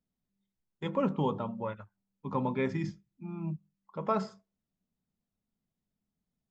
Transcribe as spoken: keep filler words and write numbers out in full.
Después no estuvo tan bueno. Como que decís, "Mm, capaz